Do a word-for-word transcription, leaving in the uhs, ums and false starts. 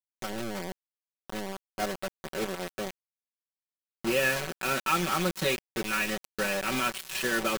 Yeah, uh, I'm I'm gonna take the nine inch spread. I'm not sure about